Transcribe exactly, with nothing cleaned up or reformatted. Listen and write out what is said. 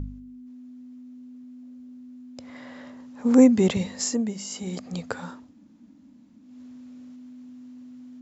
выбери собеседника